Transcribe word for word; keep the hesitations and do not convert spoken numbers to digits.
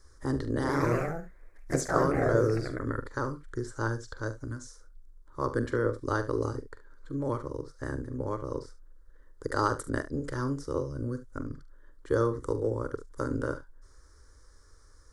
And now, as Ellen rose from her couch beside Tithonus, harbinger of light alike to mortals and immortals, the gods met in council, and with them Jove the Lord of Thunder.